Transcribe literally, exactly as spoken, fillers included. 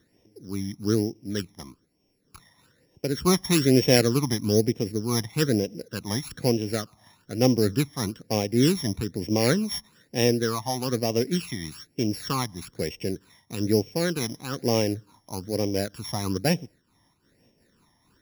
we will meet them. But it's worth teasing this out a little bit more because the word heaven, at, at least, conjures up a number of different ideas in people's minds, and there are a whole lot of other issues inside this question, and you'll find an outline of what I'm about to say on the back.